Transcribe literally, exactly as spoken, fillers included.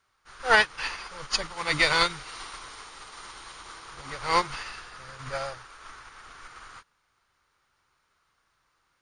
Alright, I'll check it when I get home. When I get home. And, uh,